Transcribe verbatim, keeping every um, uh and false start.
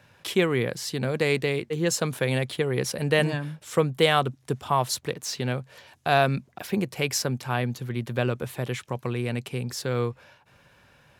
curious, you know, they, they, they hear something and they're curious. And then yeah. from there, the, the path splits, you know. Um, I think it takes some time to really develop a fetish properly and a kink. So